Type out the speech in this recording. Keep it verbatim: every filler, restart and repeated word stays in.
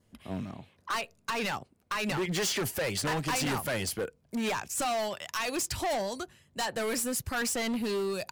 Oh, no. I, I know. I know. Just your face. No I, one can I see know. your face, but... Yeah, so I was told that there was this person who